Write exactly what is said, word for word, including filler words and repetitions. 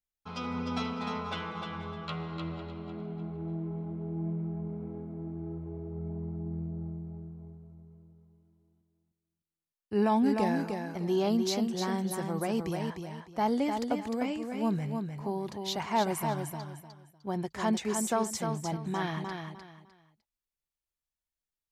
Long ago, Long ago, in the ancient, in the ancient lands, lands of Arabia, Arabia there lived there lived a brave, a brave woman, woman called Scheherazade, Scheherazade when the country's, country's sultan, sultan went mad. mad.